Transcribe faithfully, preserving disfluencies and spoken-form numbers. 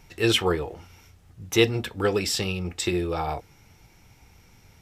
Israel didn't really seem to uh,